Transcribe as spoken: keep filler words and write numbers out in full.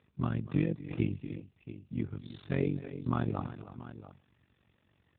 My dear P, you have saved my life.